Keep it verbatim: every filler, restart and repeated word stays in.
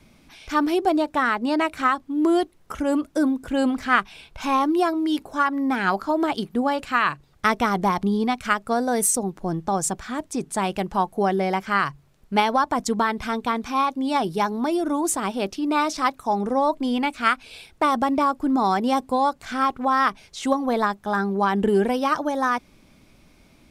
ทำให้บรรยากาศเนี่ยนะคะมืดครึ้มอึมครึมค่ะแถมยังมีความหนาวเข้ามาอีกด้วยค่ะอากาศแบบนี้นะคะก็เลยส่งผลต่อสภาพจิตใจกันพอควรเลยล่ะค่ะแม้ว่าปัจจุบันทางการแพทย์เนี่ยยังไม่รู้สาเหตุที่แน่ชัดของโรคนี้นะคะแต่บรรดาคุณหมอเนี่ยก็คาดว่าช่วงเวลากลางวันหรือระยะเวลา